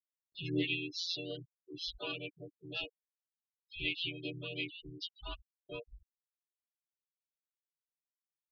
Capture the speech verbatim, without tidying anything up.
Gideon's son responded with no, taking the money from his pocketbook.